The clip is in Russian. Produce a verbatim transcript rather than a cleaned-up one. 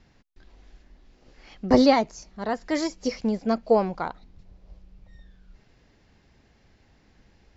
блядь расскажи стих незнакомка